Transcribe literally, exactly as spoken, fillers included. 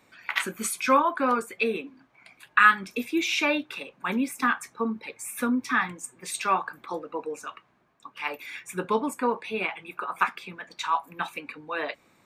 So the straw goes in, and if you shake it, when you start to pump it, sometimes the straw can pull the bubbles up, okay? So the bubbles go up here and you've got a vacuum at the top, nothing can work.